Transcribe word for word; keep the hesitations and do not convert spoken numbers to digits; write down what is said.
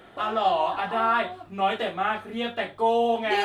ตาหล่ออะได้น้อยแต่มากเรียบแต่โก้ไง